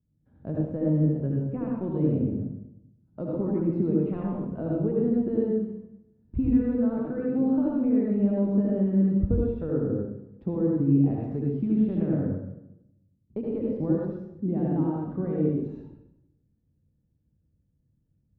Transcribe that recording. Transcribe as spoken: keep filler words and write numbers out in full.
ascend the scaffolding. According to accounts of witnesses, Peter the not great will hug Mary Hamilton and then push her toward the executioner. It gets worse. Yeah, not great.